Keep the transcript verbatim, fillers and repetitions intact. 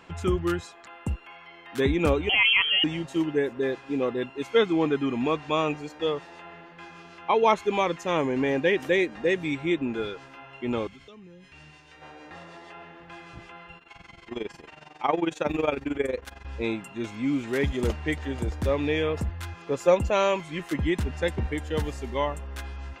YouTubers that you know, you know the YouTubers that that you know that especially the one that do the mukbangs and stuff. I watch them all the time, and man, they they they be hitting the you know the thumbnail. Listen, I wish I knew how to do that and just use regular pictures as thumbnails, because sometimes you forget to take a picture of a cigar.